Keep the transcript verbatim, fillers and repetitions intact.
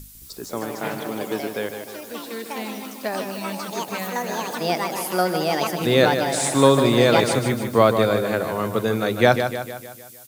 So many times when I visit there. But you were saying that when you went to Japan. Yeah, like slowly, yeah, like some people yeah, brought there. Slowly, yeah, like some people brought there, like they had an arm, but then like yeah.